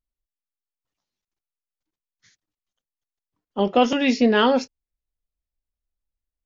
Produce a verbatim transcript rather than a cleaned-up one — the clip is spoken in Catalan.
El cos original està